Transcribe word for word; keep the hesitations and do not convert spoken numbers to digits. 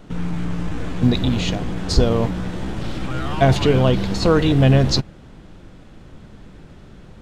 in the eShop. So after like thirty minutes